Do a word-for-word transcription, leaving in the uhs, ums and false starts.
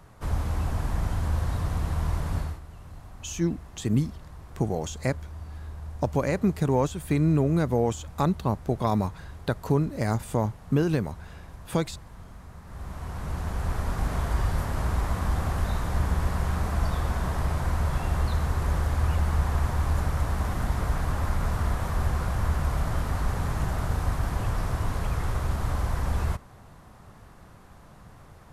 syv til ni på vores app. Og på appen kan du også finde nogle af vores andre programmer, der kun er for medlemmer. For eksempel